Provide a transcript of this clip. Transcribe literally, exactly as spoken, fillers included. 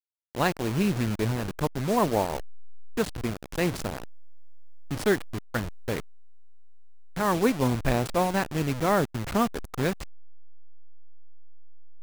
likely heaving behind a couple more walls, just to be on the safe side. He searched his friend's face. "How are we going past all that many guards and trumpets, Chris?"